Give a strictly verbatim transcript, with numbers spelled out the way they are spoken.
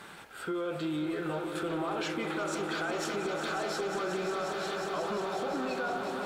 Für die für normale Spielklassen, Kreisliga, Kreisoberliga, auch noch Gruppenliga